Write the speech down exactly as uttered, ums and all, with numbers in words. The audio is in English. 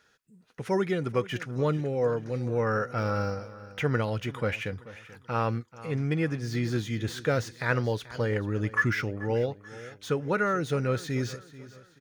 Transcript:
Before we get into the book, just one more one more uh, terminology question. Um, in many of the diseases you discuss, animals play a really crucial role. So, what are zoonoses